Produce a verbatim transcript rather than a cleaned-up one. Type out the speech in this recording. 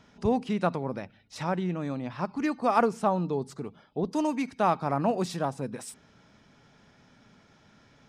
と聞いたところで、シャーリーのように迫力あるサウンドを作る音のビクターからのお知らせです。